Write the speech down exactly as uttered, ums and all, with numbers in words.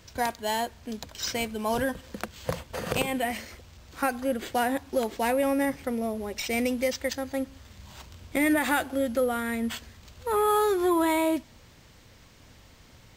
scrap that and save the motor. And I hot glued a fly, little flywheel in there from a little like sanding disc or something. And I hot glued the lines all the way